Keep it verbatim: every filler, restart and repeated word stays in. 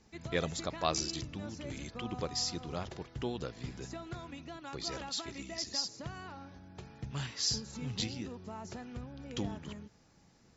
Éramos capazes de tudo e tudo parecia durar por toda a vida, pois éramos felizes. Mas, um dia, tudo,